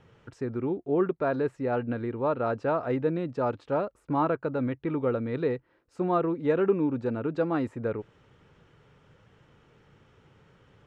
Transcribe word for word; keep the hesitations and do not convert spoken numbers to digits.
ಎದುರು old palace ಯಾರ್ಡ್ನಲ್ಲಿರುವ ರಾಜ ಐದನೇ ಜಾರ್ಜ್ರ ಸ್ಮಾರಕದ ಮೆಟ್ಟಿಲುಗಳ ಮೇಲೆ ಸುಮಾರು ಎರಡು ನೂರು ಜನರು ಜಮಾಯಿಸಿದರು.